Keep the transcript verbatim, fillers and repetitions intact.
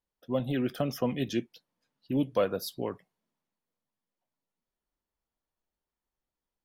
when he returned from Egypt, he would buy that sword.